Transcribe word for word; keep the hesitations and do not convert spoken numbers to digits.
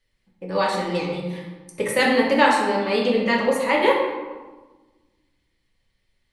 اللي هو عشان يعني تكسبنا كده، عشان لما يجي بنتها تعوز حاجة.